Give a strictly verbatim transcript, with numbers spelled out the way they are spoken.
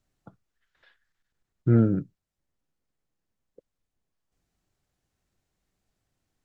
嗯